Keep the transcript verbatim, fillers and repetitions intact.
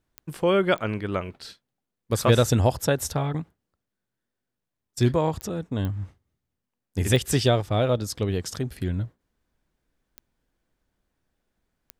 Folge angelangt. Was wäre das in Hochzeitstagen? Silberhochzeit? Nee. nee. sechzig Jahre verheiratet ist, glaube ich, extrem viel, ne?